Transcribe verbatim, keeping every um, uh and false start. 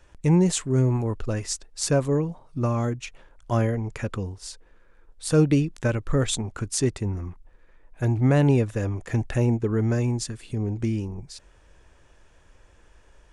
In this room were placed several large iron kettles, so deep that a person could sit in them, and many of them contained the remains of human beings.